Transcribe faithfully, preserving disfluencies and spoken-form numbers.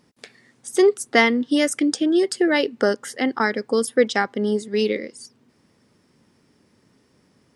Since then, he has continued to write books and articles for Japanese readers.